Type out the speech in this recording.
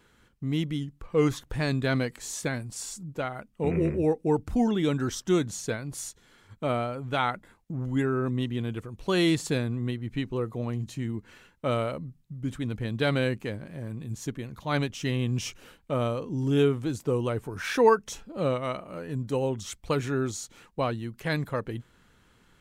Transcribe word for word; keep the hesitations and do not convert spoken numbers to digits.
maybe post-pandemic sense that, mm. or, or, or poorly understood sense uh, that we're maybe in a different place and maybe people are going to, uh, between the pandemic and, and incipient climate change, uh, live as though life were short, uh, indulge pleasures while you can, carpe.